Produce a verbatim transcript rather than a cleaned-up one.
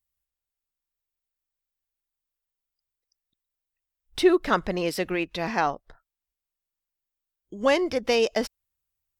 Two companies agreed to help. When did they